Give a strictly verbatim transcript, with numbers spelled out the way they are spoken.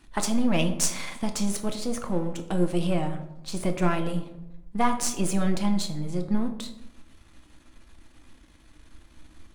At any rate, that is what it is called over here, she said dryly. That is your intention, is it not?